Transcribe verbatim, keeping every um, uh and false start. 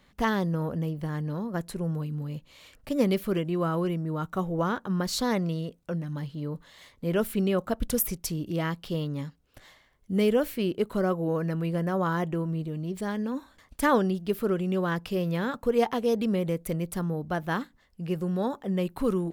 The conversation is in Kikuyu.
ithano na ithano gaturumo imwe. Kenya nĩ bũrũri wa ũrĩmi wa kahũa, macani na mahiũ. Nairobi nĩyo capital city ya Kenya. Nairobi ĩkoragwo na mũigana wa andũ milioni ithano. Taũni ingĩ bũrũri-inĩ wa Kenya kũrĩa agendi mendete nĩ ta Mombasa, Gĩthumo, Nakuru